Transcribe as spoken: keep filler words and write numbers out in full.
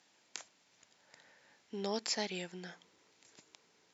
но царевна